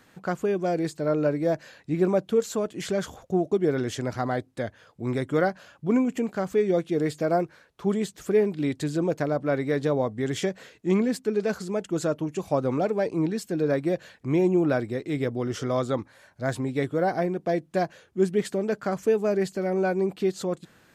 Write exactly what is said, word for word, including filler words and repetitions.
Kafe va restoranlarga yigirma to'rt soat ishlash huquqi berilishini ham aytdi. Unga ko'ra, buning uchun kafe yoki restoran turist friendly tizimi talablariga javob berishi, ingliz tilida xizmat ko'rsatuvchi xodimlar va ingliz tilidagi menyularga ega bo'lishi lozim. Rasmiyga ko'ra, ayni paytda O'zbekistonda kafe va restoranlarning kech soat